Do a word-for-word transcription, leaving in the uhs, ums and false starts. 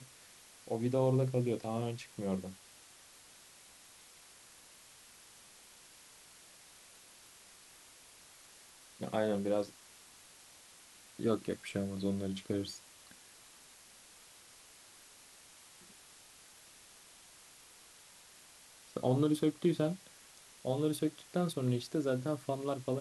O vida orada kalıyor. Tamamen çıkmıyor oradan. Ya aynen biraz, yok yok bir şey olmaz, onları çıkarırsın. Onları söktüysen, onları söktükten sonra işte zaten fanlar falan